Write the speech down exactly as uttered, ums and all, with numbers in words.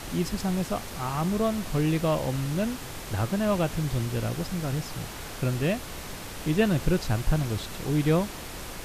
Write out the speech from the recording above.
이 세상에서 아무런 권리가 없는 나그네와 같은 존재라고 생각을 했습니다. 그런데 이제는 그렇지 않다는 것이죠. 오히려